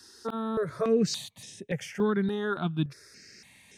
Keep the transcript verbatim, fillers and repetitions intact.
host extraordinaire of the